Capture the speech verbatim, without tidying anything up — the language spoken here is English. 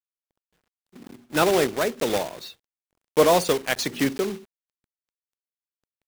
not only write the laws, but also execute them